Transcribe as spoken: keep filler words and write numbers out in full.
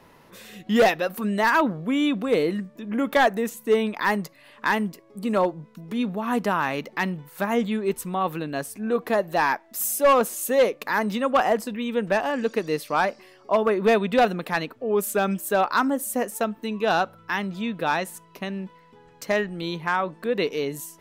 Yeah, but from now we will look at this thing and and you know be wide-eyed and value its marvelousness. Look at that, so sick. And you know what else would be even better? Look at this, right? Oh wait, wait, we do have the mechanic. Awesome. So I'm gonna set something up and you guys can tell me how good it is.